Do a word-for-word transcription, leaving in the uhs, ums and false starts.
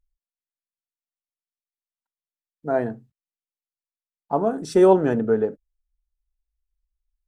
Aynen. Ama şey olmuyor hani böyle